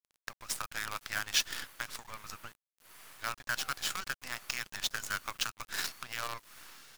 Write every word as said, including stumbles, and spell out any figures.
tapasztalatai alapján is megfogalmazott megállapításokat, és föltett néhány kérdést ezzel kapcsolatban. Ugye a